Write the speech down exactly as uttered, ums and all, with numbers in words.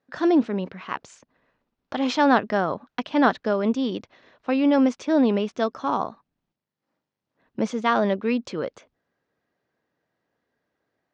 coming for me perhaps. But I shall not go, I cannot go indeed, for you know Miss Tilney may still call." Missus Allen agreed to it.